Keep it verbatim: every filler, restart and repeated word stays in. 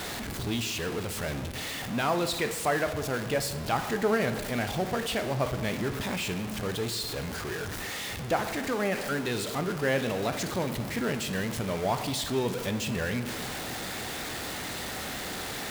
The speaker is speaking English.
Please share it with a friend. Now let's get fired up with our guest, Doctor Durant, and I hope our chat will help ignite your passion towards a STEM career. Doctor Durant earned his undergrad in electrical and computer engineering from the Milwaukee School of Engineering